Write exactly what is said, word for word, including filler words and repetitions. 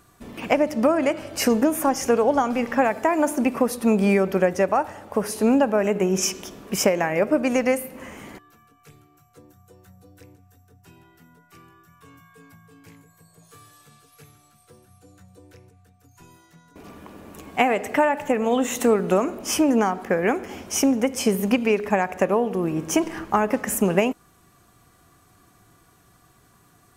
Evet, böyle çılgın saçları olan bir karakter nasıl bir kostüm giyiyordur acaba? Kostümünde böyle değişik bir şeyler yapabiliriz. Evet, karakterimi oluşturdum. Şimdi ne yapıyorum? Şimdi de çizgi bir karakter olduğu için arka kısmı renk